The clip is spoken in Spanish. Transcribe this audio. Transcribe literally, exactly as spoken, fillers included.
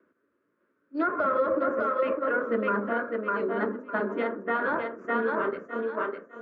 No todos los espectros de masas de una sustancia dada son iguales.